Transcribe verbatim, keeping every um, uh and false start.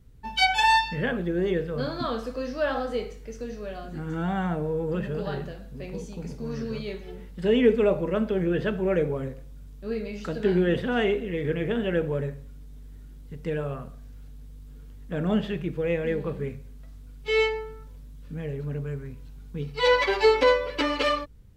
Sabe o que eu digo? Non, non, ce que je joue à la rasette. Qu'est-ce que je joue à la rasette? Ah, oh, ça. Courante. Enfin, ici, qu'est-ce que vous jouiez, vous? C'est-à-dire que la courante, on jouait ça pour aller boire. Oui, mais justement. Quand on jouait ça, les jeunes gens allaient boire. C'était l'annonce qu'il fallait aller au café. Mais je me rappelle, oui.